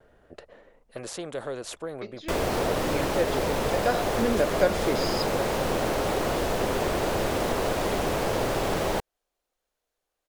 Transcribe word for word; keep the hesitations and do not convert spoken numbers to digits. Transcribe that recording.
And it seemed to her that spring would be...